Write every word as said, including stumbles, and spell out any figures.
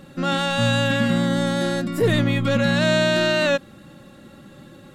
من تمی بره